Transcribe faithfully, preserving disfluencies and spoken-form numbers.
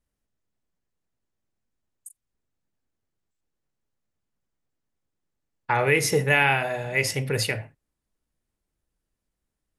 A veces da esa impresión.